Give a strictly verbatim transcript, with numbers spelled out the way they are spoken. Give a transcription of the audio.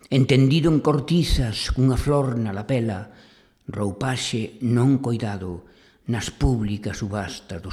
Entendido en cortizas cunha flor na lapela, roupaxe non coidado nas públicas subastas do